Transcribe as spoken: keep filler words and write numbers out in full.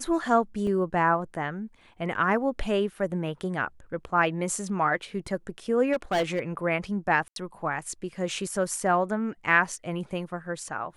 will help you about them, and I will pay for the making up," replied Missus March, who took peculiar pleasure in granting Beth's requests because she so seldom asked anything for herself.